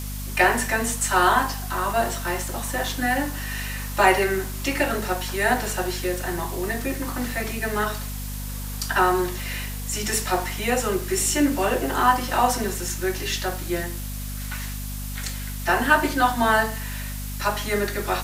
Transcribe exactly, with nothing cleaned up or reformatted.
ganz, ganz zart, aber es reißt auch sehr schnell. Bei dem dickeren Papier, das habe ich hier jetzt einmal ohne Blütenkonfetti gemacht, ähm, sieht das Papier so ein bisschen wolkenartig aus und es ist wirklich stabil. Dann habe ich nochmal Papier mitgebracht,